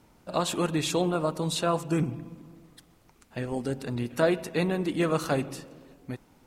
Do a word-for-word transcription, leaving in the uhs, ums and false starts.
as oor die sonde wat ons self doen. Hy wil dit in die tyd en in die ewigheid met